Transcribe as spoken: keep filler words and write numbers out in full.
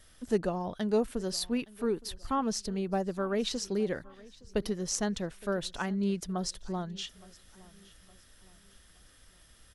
the gall and go for the sweet fruits promised to me by the voracious leader, but to the center first I needs must plunge.